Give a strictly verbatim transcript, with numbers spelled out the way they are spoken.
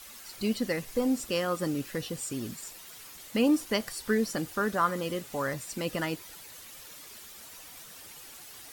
due to their thin scales and nutritious seeds. Maine's thick spruce and fir-dominated forests make an ideal